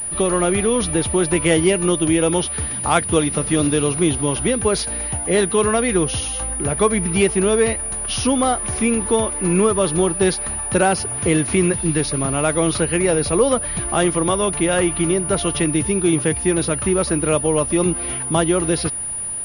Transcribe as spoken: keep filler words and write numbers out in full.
Coronavirus, después de que ayer no tuviéramos actualización de los mismos. Bien, pues el coronavirus, la COVID diecinueve, suma cinco nuevas muertes tras el fin de semana. La Consejería de Salud ha informado que hay quinientas ochenta y cinco infecciones activas entre la población mayor de sesenta